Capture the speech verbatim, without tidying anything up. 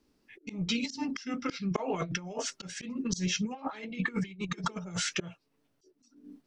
In diesem typischen Bauerndorf befinden sich nur einige wenige Gehöfte.